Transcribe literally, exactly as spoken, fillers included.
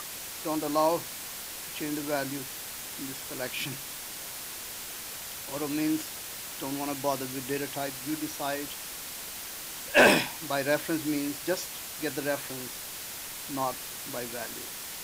don't allow to change the value in this collection. Auto means don't want to bother with data type, you decide. By reference means just get the reference, not by value.